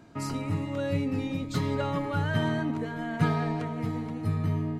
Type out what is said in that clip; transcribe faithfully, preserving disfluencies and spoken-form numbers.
因为你知道万代